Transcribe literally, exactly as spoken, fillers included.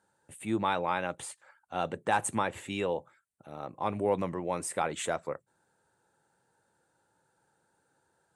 a few of my lineups, uh, but that's my feel um, on world number one, Scottie Scheffler.